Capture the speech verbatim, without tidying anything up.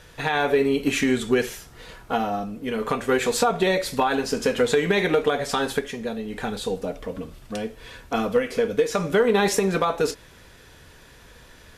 have any issues with um, you know, controversial subjects, violence, et cetera. So you make it look like a science fiction gun and you kind of solve that problem, right? Uh, very clever. There's some very nice things about this.